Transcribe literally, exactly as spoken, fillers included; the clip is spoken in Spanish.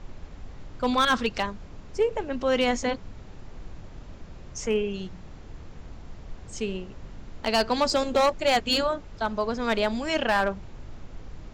Como África. Sí, también podría ser. Sí, sí. Acá como son todos creativos, tampoco se me haría muy raro.